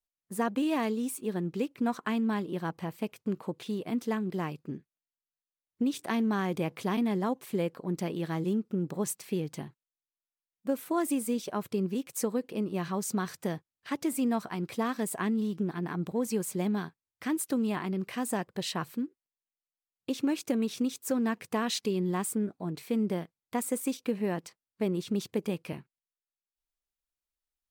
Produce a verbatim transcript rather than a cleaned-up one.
Sabea ließ ihren Blick noch einmal ihrer perfekten Kopie entlang gleiten. Nicht einmal der kleine Laubfleck unter ihrer linken Brust fehlte. Bevor sie sich auf den Weg zurück in ihr Haus machte, hatte sie noch ein klares Anliegen an Ambrosius Lämmer: »Kannst du mir einen Kasak beschaffen? Ich möchte mich nicht so nackt dastehen lassen und finde, dass es sich gehört, wenn ich mich bedecke.«